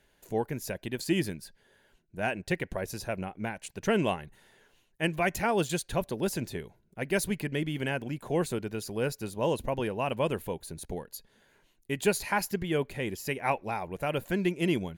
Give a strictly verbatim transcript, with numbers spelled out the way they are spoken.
for consecutive seasons. That and ticket prices have not matched the trend line. And Vitale is just tough to listen to. I guess we could maybe even add Lee Corso to this list, as well as probably a lot of other folks in sports. It just has to be okay to say out loud, without offending anyone,